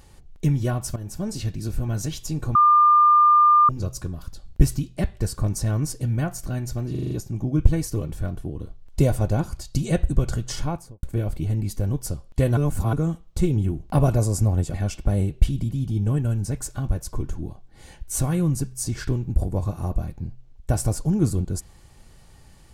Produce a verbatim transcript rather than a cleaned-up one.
Im Jahr zweiundzwanzig hat diese Firma sechzehn Komma Umsatz gemacht, bis die App des Konzerns im März dreiundzwanzig aus dem Google Play Store entfernt wurde. Der Verdacht, die App überträgt Schadsoftware auf die Handys der Nutzer. Der Nachfrager Temu. Aber das ist noch nicht, herrscht bei P D D die neun neun sechs Arbeitskultur. zweiundsiebzig Stunden pro Woche arbeiten. Dass das ungesund ist,